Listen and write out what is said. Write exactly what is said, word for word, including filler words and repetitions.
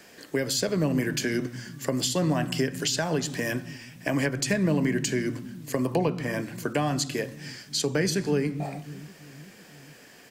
We have a seven millimeter tube from the Slimline kit for Sally's pen, and we have a ten millimeter tube from the Bullet pen for Don's kit. So basically,